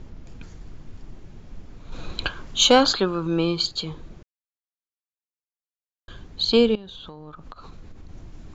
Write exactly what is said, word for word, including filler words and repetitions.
счастливы вместе серия сорок